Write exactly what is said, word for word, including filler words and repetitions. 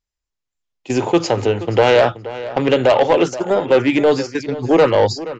Diese Kurzhanteln. Von daher haben wir dann da auch alles drin, weil wie genau sieht es jetzt mit den Rudern aus?